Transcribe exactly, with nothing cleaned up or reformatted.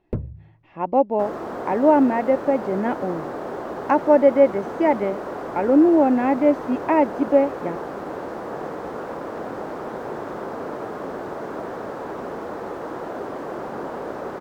Habɔbɔ alo ame aɖe ƒe dzenɔƒo. Afɔɖeɖe ɖe sia ɖe alo nuwɔna aɖe si adi be ya